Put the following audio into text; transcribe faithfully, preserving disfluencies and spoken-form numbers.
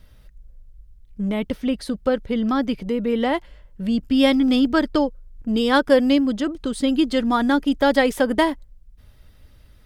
Netflix उप्पर फिल्मां दिखदे बेल्लै वीपीऐन्न नेईं बरतो। नेहा करने मूजब तुसें गी जुर्माना कीता जाई सकदा ऐ।